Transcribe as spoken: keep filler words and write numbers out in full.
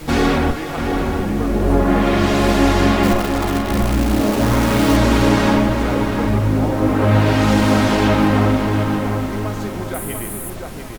Mujahidin.